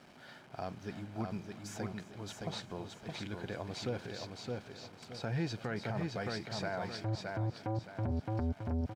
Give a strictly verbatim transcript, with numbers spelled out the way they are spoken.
Um, that you wouldn't um, that you think wouldn't was think possible was if you look at it on the surface. On the surface. So here's a very so kind of basic, kind sound. Of basic sound.